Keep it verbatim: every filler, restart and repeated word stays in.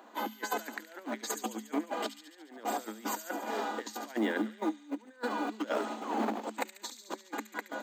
Está claro que este gobierno quiere neutralizar España, no hay ninguna duda.